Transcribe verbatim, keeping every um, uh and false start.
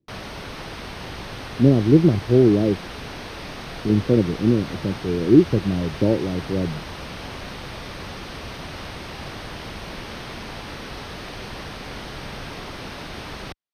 I mean, I've lived my whole life in front of the internet, essentially, at least like my adult life, where I've